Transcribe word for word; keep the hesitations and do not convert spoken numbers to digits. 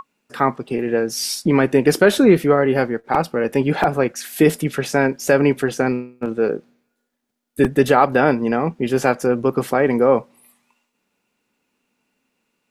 complicated as you might think, especially if you already have your passport. I think you have like fifty percent, seventy percent of the, the the job done, you know? You just have to book a flight and go.